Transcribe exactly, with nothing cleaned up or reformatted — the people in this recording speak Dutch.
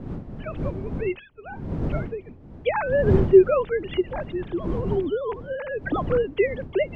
natuurlijk over de situatie in Londen. Knappe derde plek.